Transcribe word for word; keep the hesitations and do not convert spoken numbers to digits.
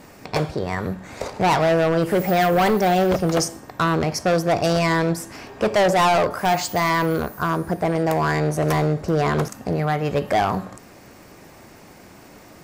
and P M. That way when we prepare one day, we can just um, expose the A Ms, get those out, crush them, um, put them in the ones, and then P Ms, and you're ready to go.